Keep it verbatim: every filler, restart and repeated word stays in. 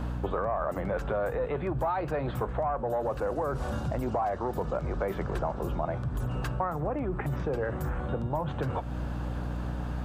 There are. I mean, that, uh, if you buy things for far below what they're worth and you buy a group of them, you basically don't lose money. Warren, what do you consider the most important